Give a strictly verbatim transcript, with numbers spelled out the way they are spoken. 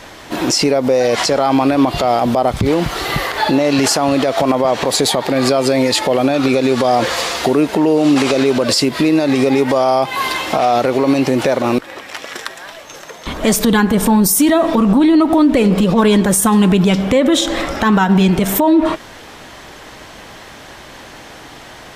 sirabe ceramane maka barakliu ne lisang ida konaba proses aprendizaje ng eskolane ligaliu ba curriculum ligaliu ba disiplina ligaliu ba uh, regulamento interno. Estudante fon sira orgulho no contente orientação na bediak tebes tamba ambiente fon